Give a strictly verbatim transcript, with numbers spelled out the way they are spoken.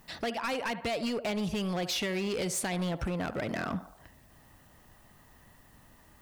Like, I, I bet you anything, like, Sherry is signing a prenup right now.